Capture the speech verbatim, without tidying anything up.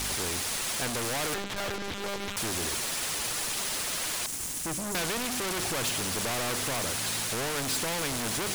and the watering pattern is well distributed. If you have any further questions about our products or installing your drip